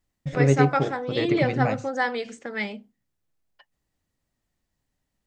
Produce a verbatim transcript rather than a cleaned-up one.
Foi só Aproveitei com a pouco, poderia ter família ou comido tava com mais. os amigos também?